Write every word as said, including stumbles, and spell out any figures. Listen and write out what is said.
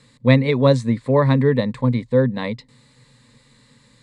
When it was the four hundred and twenty-third night,